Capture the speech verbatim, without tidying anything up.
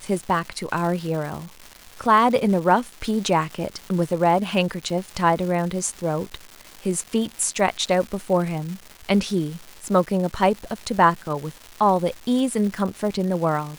his back to our hero. Clad in a rough pea jacket and with a red handkerchief tied around his throat, his feet stretched out before him, and he, smoking a pipe of tobacco with all the ease and comfort in the world,